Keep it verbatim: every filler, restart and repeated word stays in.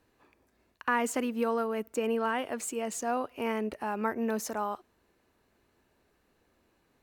I study viola with Danny Lai of C S O and uh, Martin Nosadal.